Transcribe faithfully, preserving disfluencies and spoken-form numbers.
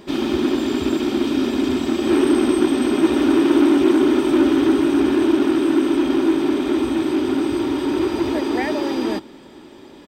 Rattling the